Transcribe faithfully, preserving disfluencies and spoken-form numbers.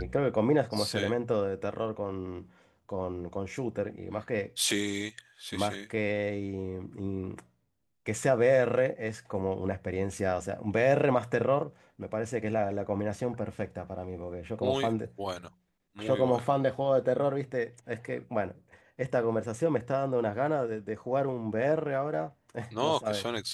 Y creo que combinas como ese sí, elemento de terror con, con, con shooter, y más que, sí, sí, más sí. que, y- y que sea V R, es como una experiencia, o sea, un V R más terror, me parece que es la, la combinación perfecta para mí, porque yo como Muy fan de, bueno, yo muy como bueno. fan de juegos de terror, viste, es que, bueno, esta conversación me está dando unas ganas de, de jugar un V R ahora, no No, que sabes. son